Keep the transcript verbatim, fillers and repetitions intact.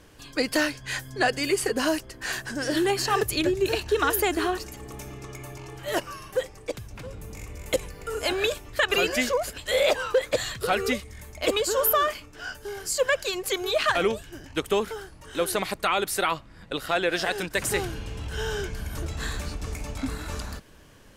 ميتاي نادي لي سيدهارت. ليش عم تقولي لي احكي مع سيدهارت؟ امي خبريني شوف. خالتي امي شو صار؟ شو بكي انت منيحه؟ الو دكتور لو سمحت تعال بسرعه، الخاله رجعت انتكسه.